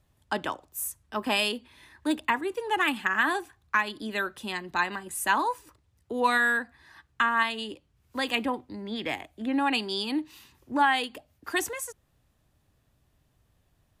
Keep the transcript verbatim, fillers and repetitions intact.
adults, okay? Like everything that I have, I either can buy myself or I, like, I don't need it. You know what I mean? Like, Christmas is